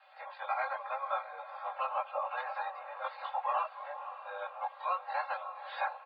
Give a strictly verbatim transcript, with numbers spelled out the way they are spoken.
يمكن في العالم لما بنتطرق لقضايا زي دي بيبقى في خبراء من نقاد هذا الفن